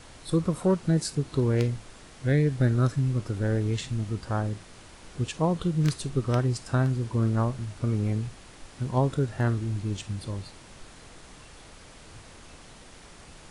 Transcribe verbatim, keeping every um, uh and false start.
So the fortnight slipped away, varied by nothing but the variation of the tide, which altered Mister Peggotty's times of going out and coming in, and altered Ham's engagements also.